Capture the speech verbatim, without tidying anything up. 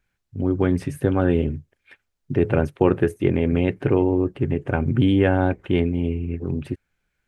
Muy buen sistema de, de transportes. Tiene metro, tiene tranvía, tiene un sistema